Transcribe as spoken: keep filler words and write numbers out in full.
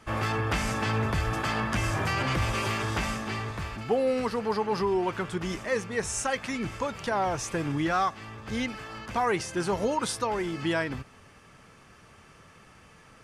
Bonjour, bonjour, bonjour. Welcome to the S B S Cycling Podcast, and we are in Paris. There's a whole story behind